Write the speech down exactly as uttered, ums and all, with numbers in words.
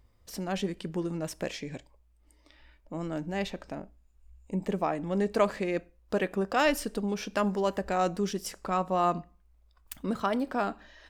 персонажів, які були в нас в першій грі. Воно, знаєш, як там інтервайн. Вони трохи перекликаються, тому що там була така дуже цікава механіка,